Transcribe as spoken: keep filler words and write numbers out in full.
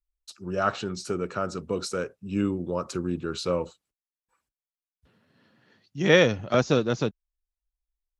reactions to the kinds of books that you want to read yourself? Yeah, that's a that's a